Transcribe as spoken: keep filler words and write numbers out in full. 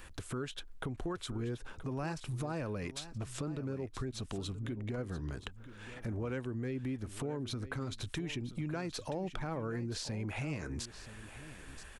The first comports with, the last violates the fundamental principles of good government, and whatever may be the forms of the Constitution unites all power in the same hands.